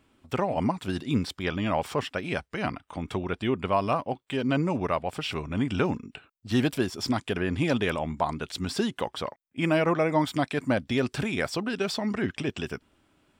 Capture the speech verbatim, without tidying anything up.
Dramat vid inspelningen av första E P:n, kontoret i Uddevalla och när Nora var försvunnen i Lund. Givetvis snackade vi en hel del om bandets musik också. Innan jag rullar igång snacket med del tre så blir det som brukligt lite